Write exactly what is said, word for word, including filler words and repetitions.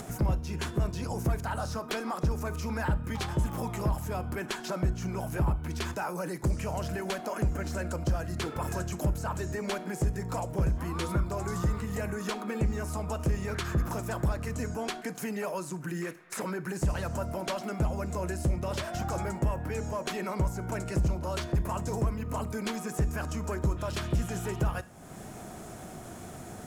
Ce m'a dit lundi au five t'as la chapelle, mardi au five tu mets à bitch. Si le procureur fait appel, jamais tu nous reverras bitch. Ah ouais les concurrents je les wet en une punchline comme Jalito. Parfois tu crois observer des mouettes mais c'est des corbeaux albinos. Même dans le yin il y a le yang mais les miens s'en battent les yucks. Ils préfèrent braquer des banques que de finir aux oubliettes. Sur mes blessures y'a pas de bandage, number one dans les sondages. J'suis quand même pas bé, papier, non non c'est pas une question d'âge. Ils parlent de W A M, ils parlent de nous, ils essaient de faire du boycottage. Ils essayent d'arrêter